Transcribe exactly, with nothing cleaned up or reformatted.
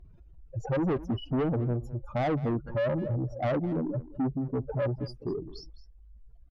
Es handelt sich hier um den Zentralvulkan eines eigenen aktiven Vulkansystems.